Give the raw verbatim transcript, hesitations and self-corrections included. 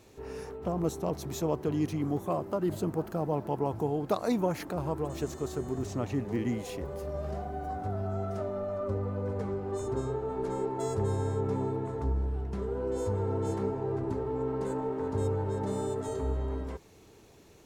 Tamhle stál spisovatel Jiří Mucha, tady jsem potkával Pavla Kohouta a i Vaška Havla. Všecko se budu snažit vylíčit.